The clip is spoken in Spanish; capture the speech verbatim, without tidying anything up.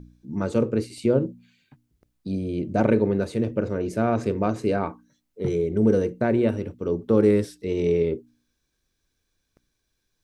mayor precisión y dar recomendaciones personalizadas en base a eh, número de hectáreas de los productores, eh,